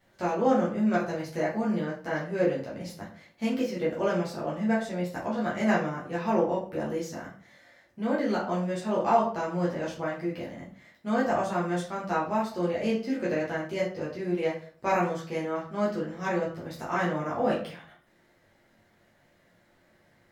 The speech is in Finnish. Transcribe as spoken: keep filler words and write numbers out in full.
Tai luonnon ymmärtämistä ja kunnioittaen hyödyntämistä, henkisyyden olemassaolon hyväksymistä osana elämää ja halu oppia lisää. Noidilla on myös halu auttaa muita, jos vain kykenee. Noita osaa myös kantaa vastuun ja ei tyrkytä jotain tiettyä tyyliä, parannuskeinoa, noituuden harjoittamista ainoana oikeana.